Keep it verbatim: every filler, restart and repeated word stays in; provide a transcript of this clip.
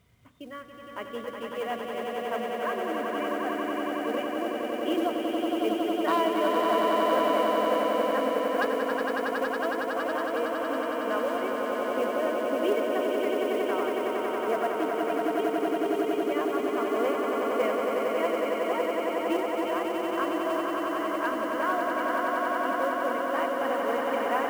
Aquello que queda de estamos buscando y los necesarios labores que puedan subir estas diferencias de trabajo. Y a partir de este momento ya vamos a poder ser vincular ambos lados y poder conectar para poder generar